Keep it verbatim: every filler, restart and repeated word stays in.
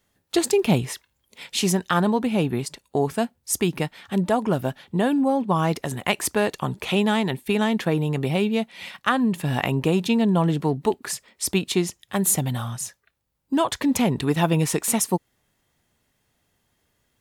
Just in case, she's an animal behaviourist, author, speaker and dog lover known worldwide as an expert on canine and feline training and behaviour, and for her engaging and knowledgeable books, speeches and seminars. Not content with having a successful